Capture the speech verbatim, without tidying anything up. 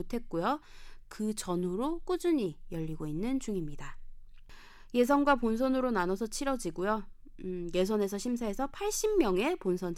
못했고요. 그 전후로 꾸준히 열리고 있는 중입니다. 예선과 본선으로 나눠서 치러지고요. 음, 예선에서 심사해서 팔십 명의 본선